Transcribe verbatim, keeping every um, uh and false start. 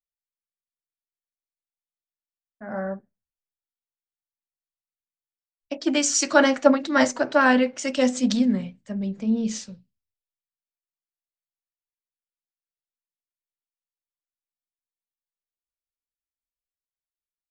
Ah, é que daí isso se conecta muito mais com a tua área que você quer seguir, né? Também tem isso.